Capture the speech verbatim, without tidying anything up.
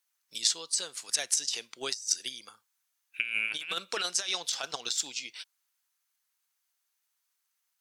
你说政府在之前不会死力吗？嗯，你们不能再用传统的数据。